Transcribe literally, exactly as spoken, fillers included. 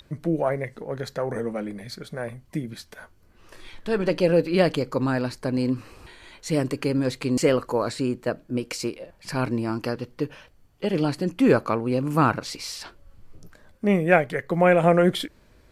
puuaine oikeastaan urheiluvälineissä, jos näin tiivistää. Toi, mitä kerroit jääkiekkomailasta, niin sehän tekee myöskin selkoa siitä, miksi sarnia on käytetty erilaisten työkalujen varsissa. Niin, jääkiekkomailahan on yksi